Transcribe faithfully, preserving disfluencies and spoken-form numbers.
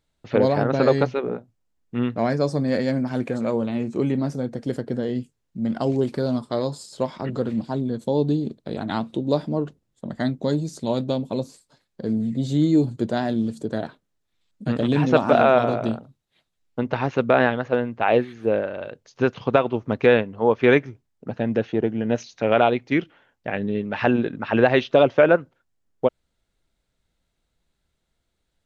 فاهم؟ هو يعني الواحد مثلا بقى لو ايه، كسب. مم. لو عايز اصلا ي- يعمل محل كده من الاول، يعني تقول لي مثلا التكلفه كده ايه من اول كده؟ انا خلاص راح اجر المحل فاضي يعني على الطوب الاحمر في مكان كويس لغايه بقى ما خلاص الدي جي بتاع الافتتاح. مم. انت اكلمني حسب بقى على الحوارات دي. بقى انت حسب بقى يعني مثلا انت عايز آه، تدخل تاخده في مكان هو فيه رجل، المكان ده فيه رجل ناس شغاله عليه كتير، يعني المحل المحل ده هيشتغل فعلا.